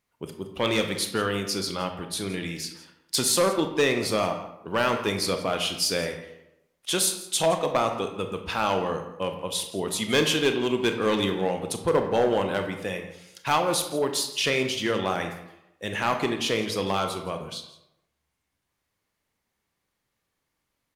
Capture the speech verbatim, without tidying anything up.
with, with plenty of experiences and opportunities. To circle things up, round things up, I should say, just talk about the, the, the power of, of sports. You mentioned it a little bit earlier on, but to put a bow on everything, how has sports changed your life, and how can it change the lives of others?